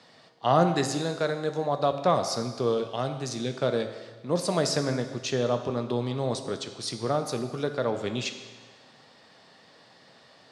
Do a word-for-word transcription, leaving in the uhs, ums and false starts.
ani de zile în care ne vom adapta. Sunt uh, ani de zile care nu or să mai semene cu ce era până în două mii nouăsprezece. Cu siguranță lucrurile care au venit și